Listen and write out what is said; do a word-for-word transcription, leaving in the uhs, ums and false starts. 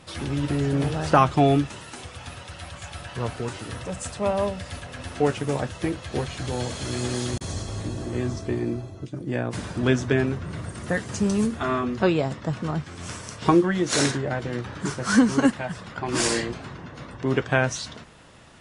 Sweden, eleven. Stockholm. Love Portugal. That's twelve. Portugal, I think Portugal is Lisbon. Yeah, Lisbon. thirteen. Um, oh yeah, definitely. Hungary is going to be either Budapest, Hungary, Budapest,